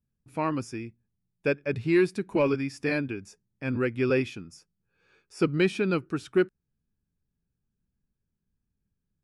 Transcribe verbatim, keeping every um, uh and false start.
pharmacy that adheres to quality standards and regulations. Submission of prescription